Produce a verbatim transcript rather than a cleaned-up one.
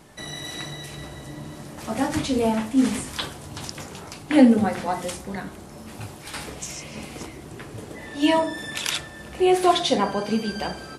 Odată ce le-ai atins, el nu mai poate zbura. Eu criez o scenă potrivită.